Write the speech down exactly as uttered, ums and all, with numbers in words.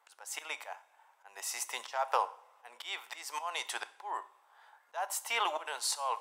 Basilica and the Sistine Chapel and give this money to the poor. That still wouldn't solve